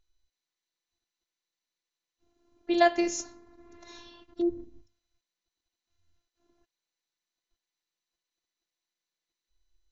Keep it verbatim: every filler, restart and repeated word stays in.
Pilates.